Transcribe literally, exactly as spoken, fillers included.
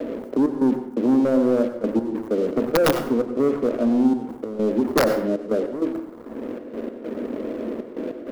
требуют внимания объектора. Как раз эти вопросы, они висят у меня.